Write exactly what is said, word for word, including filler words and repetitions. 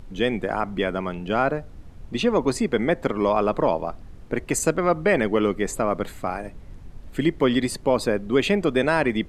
gente abbia da mangiare? Diceva così per metterlo alla prova, perché sapeva bene quello che stava per fare. Filippo gli rispose: duecento denari di